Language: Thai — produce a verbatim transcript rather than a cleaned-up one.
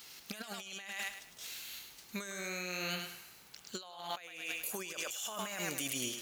งั้นเอางี้ไหมมึงลองไปคุยกับพ่อแม่มึงดี